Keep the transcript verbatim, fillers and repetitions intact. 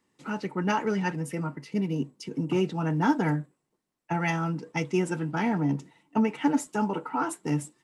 project, we're not really having the same opportunity to engage one another around ideas of environment. And we kind of stumbled across this